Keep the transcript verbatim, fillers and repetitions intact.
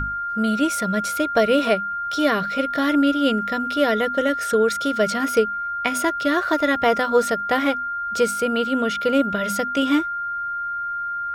मेरी समझ से परे है कि आख़िरकार मेरी इनकम के अलग अलग सोर्स की वजह से ऐसा क्या खतरा पैदा हो सकता है जिससे मेरी मुश्किलें बढ़ सकती हैं।